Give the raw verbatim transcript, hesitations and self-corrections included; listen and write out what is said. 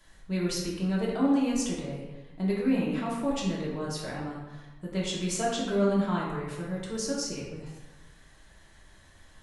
We were speaking of it only yesterday, and agreeing how fortunate it was for Emma that there should be such a girl in Highbury for her to associate with.